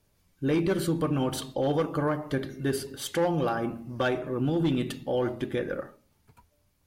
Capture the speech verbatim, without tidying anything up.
Later supernotes overcorrected this strong line by removing it altogether.